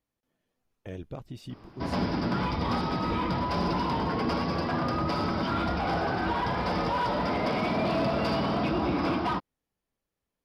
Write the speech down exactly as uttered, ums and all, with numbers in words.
Elle participe aussi